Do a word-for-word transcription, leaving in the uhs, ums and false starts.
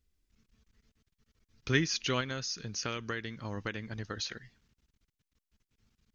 Please join us in celebrating our wedding anniversary.